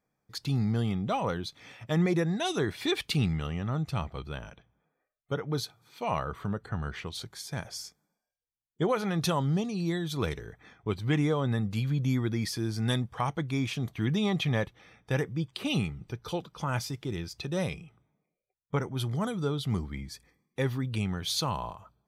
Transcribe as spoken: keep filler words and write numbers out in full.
sixteen million dollars and made another fifteen million dollars on top of that. But it was far from a commercial success. It wasn't until many years later, with video and then D V D releases and then propagation through the internet, that it became the cult classic it is today. But it was one of those movies every gamer saw